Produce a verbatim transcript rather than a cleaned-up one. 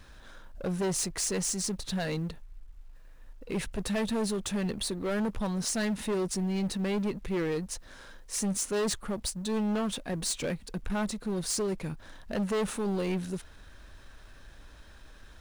of their success is obtained. If potatoes or turnips are grown upon the same fields in the intermediate periods, since those crops do not abstract a particle of silica and therefore leave the